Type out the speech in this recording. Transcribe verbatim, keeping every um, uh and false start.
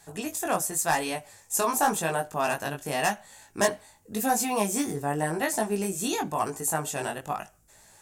lagligt för oss i Sverige som samkönat par att adoptera, men det fanns ju inga givarländer som ville ge barn till samkönade par.